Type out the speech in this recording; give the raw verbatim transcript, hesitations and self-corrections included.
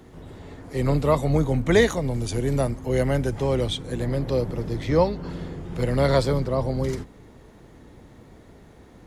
En un trabajo muy complejo, en donde se brindan obviamente todos los elementos de protección, pero no deja de ser un trabajo muy...